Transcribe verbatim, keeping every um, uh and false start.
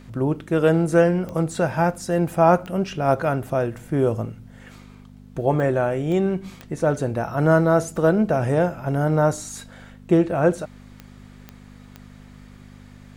Blutgerinnseln und zu Herzinfarkt und Schlaganfall führen. Bromelain ist also in der Ananas drin, daher Ananas gilt als